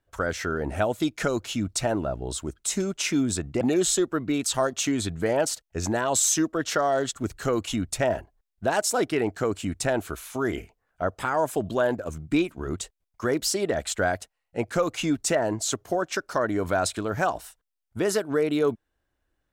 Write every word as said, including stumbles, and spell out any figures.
pressure, and healthy C O Q ten levels with two chews a day. New Super Beats Heart Chews Advanced is now supercharged with C O Q ten. That's like getting C O Q ten for free. Our powerful blend of beetroot, grapeseed extract, and C O Q ten supports your cardiovascular health. Visit Radio